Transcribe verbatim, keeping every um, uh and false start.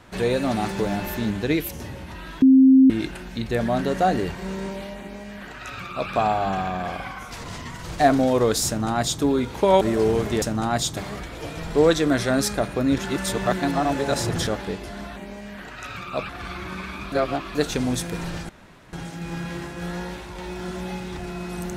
Trenu, onako jedan fin drift. I idemo onda dalje. Opa. E, morao se naći tu i ko i ovdje se naći tako. Dođe me ženska ko niš ipsu, kakve naravno bi da se će opet. Op. Dobro, gdje ćemo uspjeti?